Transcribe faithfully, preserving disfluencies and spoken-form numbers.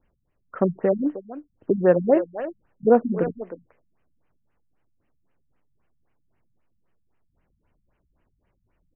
Konzern, Reserve oder Fabrik?